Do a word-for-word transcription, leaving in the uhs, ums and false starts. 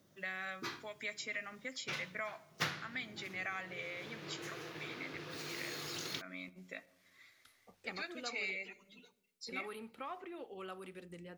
può piacere o non piacere, però a me in generale io mi ci trovo bene, devo dire, assolutamente. Okay, e tu ma tu invece... lavori, sì? lavori in proprio o lavori per delle